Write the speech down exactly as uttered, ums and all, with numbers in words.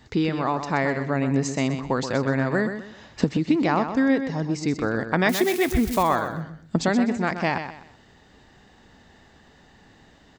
P and we're all tired of running the same course over and over. So if you can gallop through it, that would be super. I'm actually making it pretty far. I'm starting to think it's not capped.